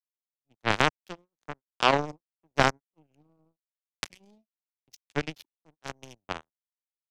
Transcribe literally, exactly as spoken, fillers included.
Überraschung von Frauen, dann völlig unannehmbar.